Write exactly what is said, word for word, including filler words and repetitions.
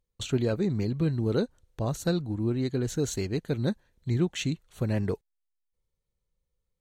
ඔස්ට්‍රේලියාවේ Melbourne නුවර පාසල් ගුරුවරියක ලෙස සේවය කරන නිරුක්ෂි ෆර්නැන්ඩෝ.